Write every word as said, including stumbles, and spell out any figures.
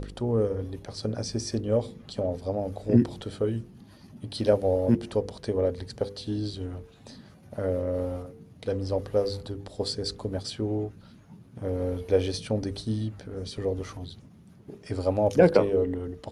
plutôt euh, les personnes assez seniors qui ont vraiment un gros Mm. portefeuille et qui là vont Mm. plutôt apporter voilà, de l'expertise, euh, euh, de la mise en place de process commerciaux, euh, de la gestion d'équipe, euh, ce genre de choses. Et vraiment apporter D'accord. euh, le, le